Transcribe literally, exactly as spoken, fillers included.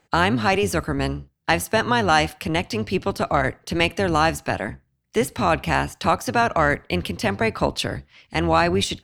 I'm Heidi Zuckerman. I've spent my life connecting people to art to make their lives better. This podcast talks about art in contemporary culture and why we should